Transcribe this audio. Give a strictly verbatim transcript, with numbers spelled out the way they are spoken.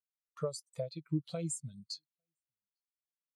Prosthetic replacement.